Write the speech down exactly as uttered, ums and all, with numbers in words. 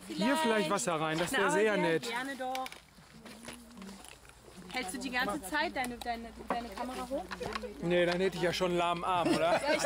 Vielleicht. Hier vielleicht Wasser rein, das wäre sehr nett. Gerne doch. Hältst du die ganze Zeit deine, deine, deine Kamera hoch? Nee, dann hätte ich ja schon einen lahmen Arm, oder?